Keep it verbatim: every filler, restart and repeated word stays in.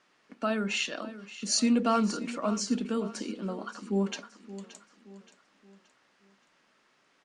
Virus Shell was soon abandoned for unsuitability and a lack of water.